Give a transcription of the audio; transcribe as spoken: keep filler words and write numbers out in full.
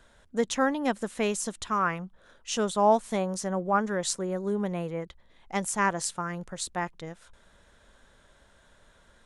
The turning of the face of time shows all things in a wondrously illuminated and satisfying perspective.